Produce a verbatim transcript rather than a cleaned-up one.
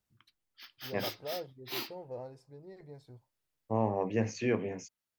Il y a la Merci. plage, les étangs, on va aller se baigner, bien sûr. Oh, bien sûr, bien sûr.